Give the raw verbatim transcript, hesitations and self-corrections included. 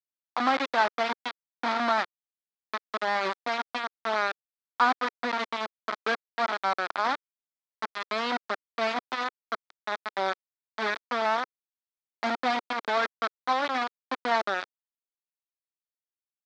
Almighty God, thank you so much for today. Thank you for opportunities to lift one another up. In the name of thank you for the spiritual life. And thank you, Lord, for calling us together